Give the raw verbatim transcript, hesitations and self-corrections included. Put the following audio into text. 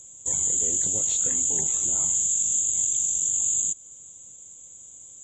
We're going to watch them both now.